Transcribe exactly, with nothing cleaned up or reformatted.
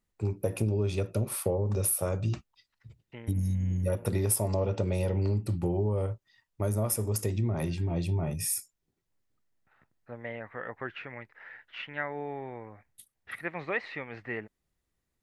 com tecnologia tão foda, sabe? E a Hum, trilha sonora também era muito boa. Mas, nossa, eu gostei demais, demais, demais. também, eu, cur- eu curti muito. Tinha o. Acho que teve uns dois filmes dele.